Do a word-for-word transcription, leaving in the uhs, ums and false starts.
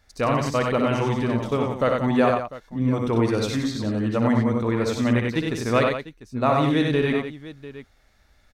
et cetera. Mais c'est vrai que la majorité d'entre eux, en tout cas quand il y a une motorisation, c'est bien évidemment une motorisation électrique. Et c'est vrai que l'arrivée de l'électrique